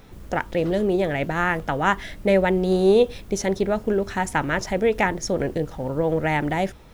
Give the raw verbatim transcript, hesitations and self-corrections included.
ตระเตรียมเรื่องนี้อย่างไรบ้างแต่ว่าในวันนี้ดิฉันคิดว่าคุณลูกค้าสามารถใช้บริการส่วนอื่นๆของโรงแรมได้